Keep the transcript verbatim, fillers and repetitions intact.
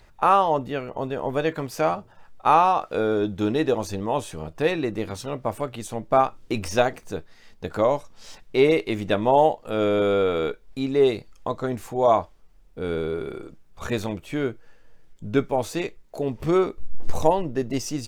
à, on, dire, on, on va dire comme ça, à euh, donner des renseignements sur un tel et des renseignements parfois qui ne sont pas exacts, d'accord? Et évidemment, euh, il est encore une fois euh, présomptueux de penser qu'on peut prendre des décisions